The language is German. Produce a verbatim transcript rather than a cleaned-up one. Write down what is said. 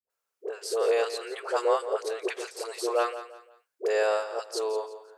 Der ist so eher so 'n Newcomer, also den gibt's jetzt noch nicht so lang. Der hat so